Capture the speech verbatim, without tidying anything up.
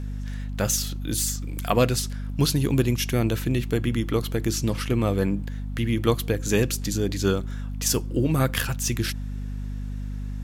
Das ist, aber das muss nicht unbedingt stören. Da finde ich, bei Bibi Blocksberg ist es noch schlimmer, wenn Bibi Blocksberg selbst diese, diese, diese Oma-kratzige